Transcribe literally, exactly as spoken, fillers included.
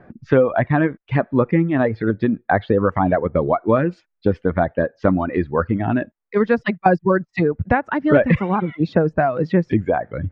So I kind of kept looking, and I sort of didn't actually ever find out what the what was, just the fact that someone is working on it. They were just like buzzword soup. That's I feel right. like that's a lot of these shows, though. It's just exactly.